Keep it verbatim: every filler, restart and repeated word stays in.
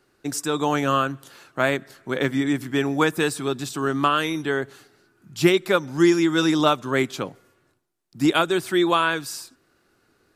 still going on, right? If, you, if you've been with us, well, just a reminder, Jacob really, really loved Rachel. The other three wives,